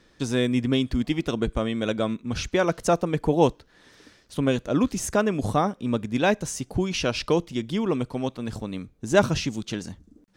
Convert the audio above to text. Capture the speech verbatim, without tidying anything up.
שזה נדמה אינטואיטיבית הרבה פעמים, אלא גם משפיע על הקצת המקורות. זאת אומרת, עלות עסקה נמוכה היא מגדילה את הסיכוי שההשקעות יגיעו למקומות הנכונים. זה החשיבות של זה.